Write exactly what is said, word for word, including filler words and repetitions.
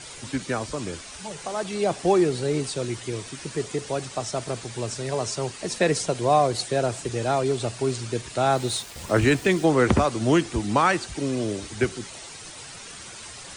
o município tem orçamento. Bom, falar de apoios aí, senhor Liqueu, o que o P T pode passar para a população em relação à esfera estadual, à esfera federal e os apoios dos deputados? A gente tem conversado muito mais com o deputado